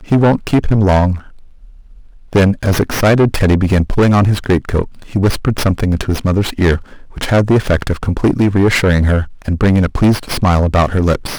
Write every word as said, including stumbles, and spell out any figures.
He won't keep him long." Then, as excited Teddy began pulling on his greatcoat, he whispered something into his mother's ear, which had the effect of completely reassuring her and bringing a pleased smile about her lips.